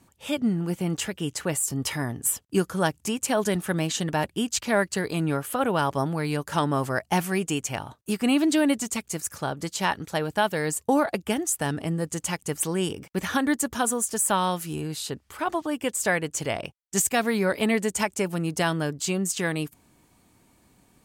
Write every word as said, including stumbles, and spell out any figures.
hidden within tricky twists and turns. You'll collect detailed information about each character in your photo album where you'll comb over every detail. You can even join a detectives club to chat and play with others or against them in the Detectives League. With hundreds of puzzles to solve, you should probably get started today. Discover your inner detective when you download June's Journey.